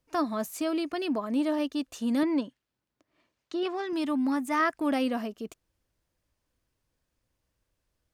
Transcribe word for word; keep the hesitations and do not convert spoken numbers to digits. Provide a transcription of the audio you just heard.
त हँस्यौली पनि भनिरहेकी थिइनन् नि, केवल मेरो मजाक उडाइरहेकी थिइन्।